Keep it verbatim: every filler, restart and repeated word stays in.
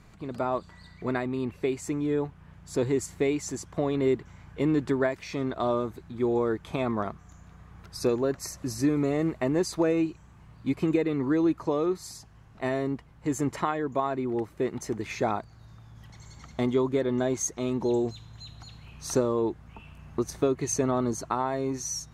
talking about when I mean facing you. So his face is pointed in the direction of your camera. So let's zoom in, and this way you can get in really close and his entire body will fit into the shot. And you'll get a nice angle. So let's focus in on his eyes.